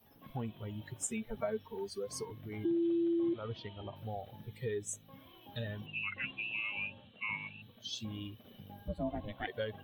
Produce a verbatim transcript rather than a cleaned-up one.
point where you could see her vocals were sort of really flourishing a lot more, because um, she was already a great vocalist.